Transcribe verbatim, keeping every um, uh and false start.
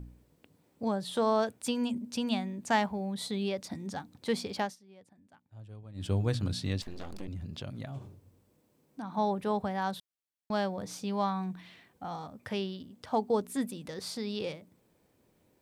我说今年今年在乎事业成长，就写下事业成长。然后就问你说为什么事业成长对你很重要？然后我就回答说，因为我希望呃可以透过自己的事业